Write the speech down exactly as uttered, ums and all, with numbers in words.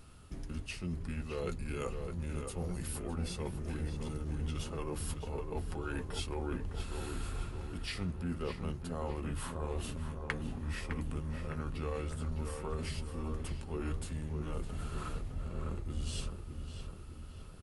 It shouldn't be that yet. I mean, it's only forty-something games in. We just had a, a, a break, so it, it shouldn't be that mentality for us. We, we should have been energized and refreshed to, to play a team that uh, is